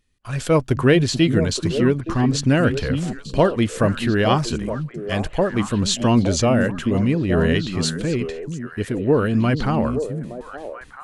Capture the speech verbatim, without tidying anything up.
I felt the greatest eagerness to hear the promised narrative, partly from curiosity, and partly from a strong desire to ameliorate his fate, if it were in my power.